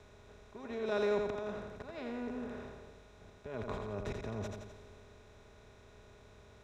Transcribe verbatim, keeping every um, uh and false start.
God jul allihopa! God jul! Välkomna till Dans.